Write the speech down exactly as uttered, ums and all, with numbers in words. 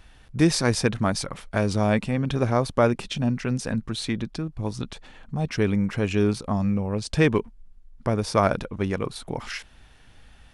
This I said to myself as I came into the house by the kitchen entrance and proceeded to deposit my trailing treasures on Nora's table, by the side of a yellow squash.